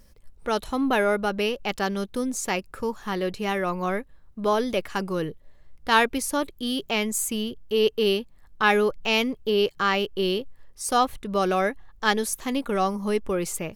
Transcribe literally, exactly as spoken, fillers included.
প্ৰথমবাৰৰ বাবে এটা নতুন চাক্ষুষ হালধীয়া ৰঙৰ বল দেখা গ'ল, তাৰ পিছত ই এন চি এ এ আৰু এন এ আই এ ছফ্টবলৰ আনুষ্ঠানিক ৰং হৈ পৰিছে।